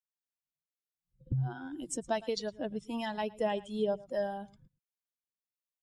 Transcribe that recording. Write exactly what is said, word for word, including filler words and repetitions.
Uh, it's a package of everything. I like the idea of the